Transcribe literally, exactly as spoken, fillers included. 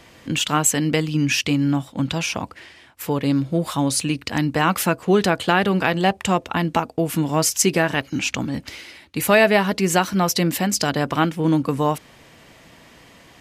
Straße in Berlin stehen noch unter Schock. Vor dem Hochhaus liegt ein Berg verkohlter Kleidung, ein Laptop, ein Backofenrost, Zigarettenstummel. Die Feuerwehr hat die Sachen aus dem Fenster der Brandwohnung geworfen.